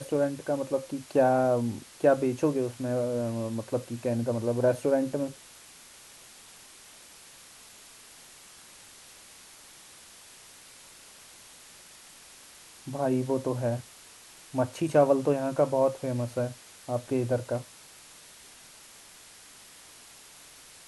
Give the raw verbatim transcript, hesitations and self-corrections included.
Restaurant का मतलब कि क्या क्या बेचोगे उसमें, अ, मतलब कि कहने का मतलब रेस्टोरेंट में। भाई वो तो है, मच्छी चावल तो यहाँ का बहुत फेमस है, आपके इधर का।